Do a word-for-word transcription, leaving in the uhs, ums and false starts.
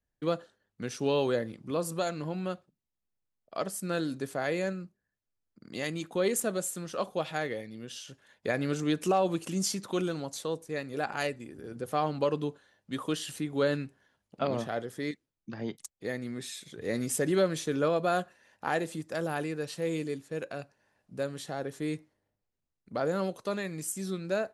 ايوه، مش واو يعني. بلس بقى ان هم ارسنال دفاعيا يعني كويسة، بس مش اقوى حاجة يعني. مش يعني مش بيطلعوا بكلين شيت كل الماتشات يعني، لا عادي دفاعهم برضو بيخش فيه جوان ومش اه، عارف ايه. ده حقيقي. يعني مش يعني سليبة مش اللي هو بقى عارف يتقال عليه ده شايل الفرقة، ده مش عارف ايه. بعدين انا مقتنع ان السيزون ده